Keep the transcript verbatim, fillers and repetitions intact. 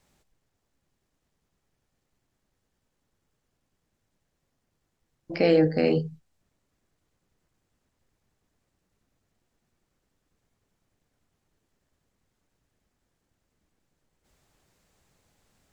Ok, ok.